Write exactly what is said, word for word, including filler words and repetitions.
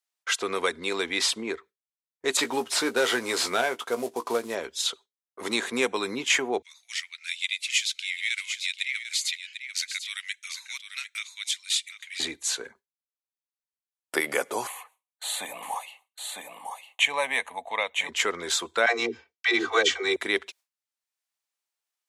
что наводнило весь мир. Эти глупцы даже не знают, кому поклоняются. В них не было ничего похожего на еретические верования древности, за которыми охотно охотилась инквизиция. Ты готов, сын мой, сын мой? Человек в аккуратной черной сутане, перехваченный крепким